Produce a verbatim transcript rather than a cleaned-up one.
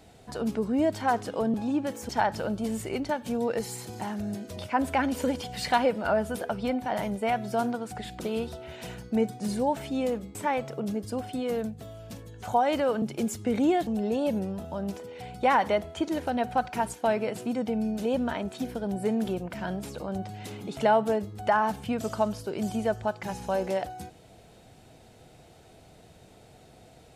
und berührt hat und Liebe zu hat. Und dieses Interview ist, ähm, ich kann es gar nicht so richtig beschreiben, aber es ist auf jeden Fall ein sehr besonderes Gespräch mit so viel Zeit und mit so viel Freude und inspiriertem Leben. Und ja, der Titel von der Podcast-Folge ist, wie du dem Leben einen tieferen Sinn geben kannst. Und ich glaube, dafür bekommst du in dieser Podcast-Folge